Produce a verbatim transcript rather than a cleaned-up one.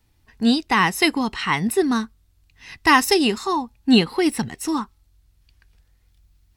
你打碎过盘子吗？打碎以后你会怎么做？